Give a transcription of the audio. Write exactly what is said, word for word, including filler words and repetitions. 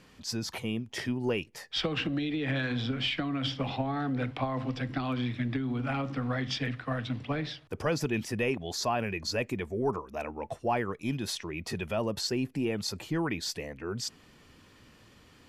came too late. Social media has shown us the harm that powerful technology can do without the right safeguards in place. The president today will sign an executive order that will require industry to develop safety and security standards.